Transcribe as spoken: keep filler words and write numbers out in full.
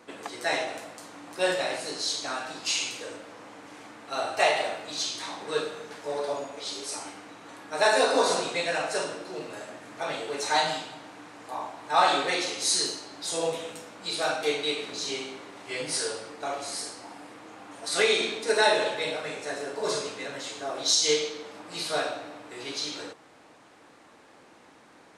也在跟来自其他地区的呃代表一起讨论、沟通和协商。那在这个过程里面，让政府部门他们也会参与，啊，然后也会解释说明预算编列的一些原则到底是什么。所以这个代表里面，他们也在这个过程里面，他们学到一些预算的一些基本。